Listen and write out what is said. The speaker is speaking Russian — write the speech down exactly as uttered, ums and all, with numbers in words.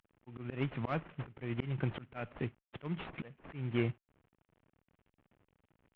поблагодарить вас за проведение консультаций, в том числе с Индией.